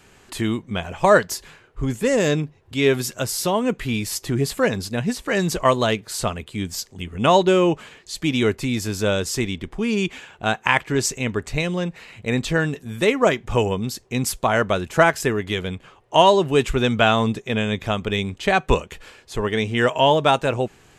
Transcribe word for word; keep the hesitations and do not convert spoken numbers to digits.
to Mad Hearts, who then gives a song apiece to his friends. Now, his friends are like Sonic Youth's Lee Ranaldo, Speedy Ortiz's uh, Sadie Dupuis, uh, actress Amber Tamlin, and in turn, they write poems inspired by the tracks they were given, all of which were then bound in an accompanying chapbook. So we're going to hear all about that whole